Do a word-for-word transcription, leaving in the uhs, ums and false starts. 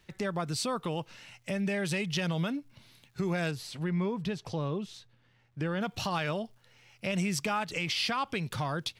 right there by the circle, and there's a gentleman who has removed his clothes. They're in a pile, and he's got a shopping cart